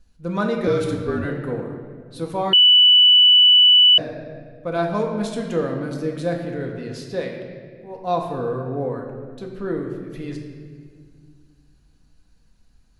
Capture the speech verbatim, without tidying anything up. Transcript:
The money goes to Bernard Gore, so far as but I hope Mister Durham, as the executor of the estate, will offer a reward to prove if he is